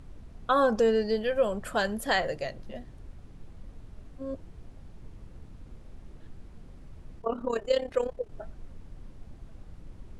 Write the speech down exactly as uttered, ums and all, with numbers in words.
哦，对对对，这种川菜的感觉。嗯，我我今天中午